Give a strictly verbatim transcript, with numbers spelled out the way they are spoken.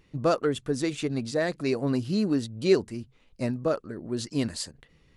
Butler's position exactly, only he was guilty and Butler was innocent.